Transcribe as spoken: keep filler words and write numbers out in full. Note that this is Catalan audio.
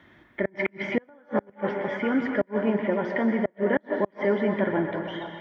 Transcripció de les manifestacions que vulguin fer les candidatures o els seus interventors.